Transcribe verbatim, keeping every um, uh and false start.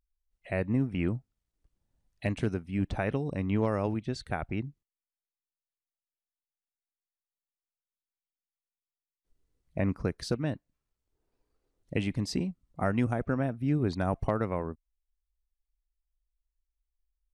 add new view, enter the view title and U R L we just copied, and click Submit. As you can see, our new Hypermap view is now part of our